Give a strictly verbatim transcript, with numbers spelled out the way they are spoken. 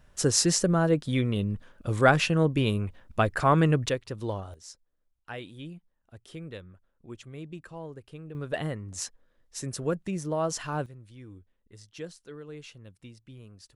It's a systematic union of rational being by common objective laws, that is, a kingdom which may be called a kingdom of ends, since what these laws have in view is just the relation of these beings to